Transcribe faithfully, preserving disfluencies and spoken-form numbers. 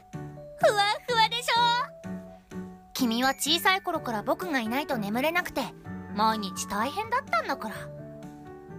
ふわふわでしょ。君は小さい頃から僕がいないと眠れなくて毎日大変だったんだから。